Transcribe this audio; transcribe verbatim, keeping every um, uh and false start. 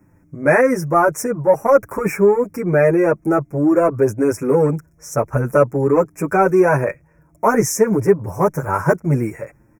मैं इस बात से बहुत खुश हूँ कि मैंने अपना पूरा बिजनेस लोन सफलतापूर्वक चुका दिया है और इससे मुझे बहुत राहत मिली है।